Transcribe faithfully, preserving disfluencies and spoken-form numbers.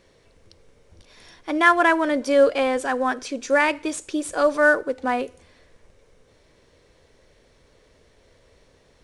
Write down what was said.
And now what I want to do is I want to drag this piece over with my